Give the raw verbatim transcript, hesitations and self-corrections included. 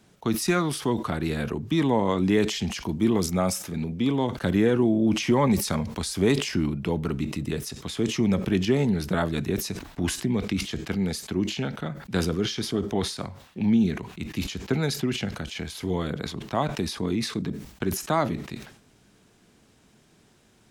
koji cijelu svoju karijeru, bilo liječničku, bilo znanstvenu, bilo karijeru u učionicama, posvećuju dobrobiti djece, posvećuju unapređenju zdravlja djece, pustimo tih četrnaest stručnjaka da završe svoj posao u miru. I tih četrnaest stručnjaka će svoje rezultate i svoje ishode predstaviti